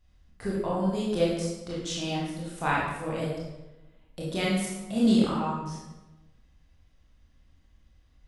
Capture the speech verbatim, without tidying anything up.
could only get the chance to fight for it against any odds.